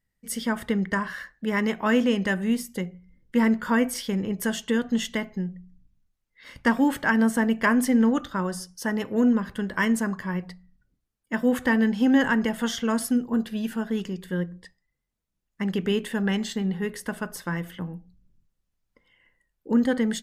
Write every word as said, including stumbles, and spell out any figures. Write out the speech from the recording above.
sich auf dem Dach, wie eine Eule in der Wüste, wie ein Käuzchen in zerstörten Städten. Da ruft einer seine ganze Not raus, seine Ohnmacht und Einsamkeit. Er ruft einen Himmel an, der verschlossen und wie verriegelt wirkt. Ein Gebet für Menschen in höchster Verzweiflung. Unter dem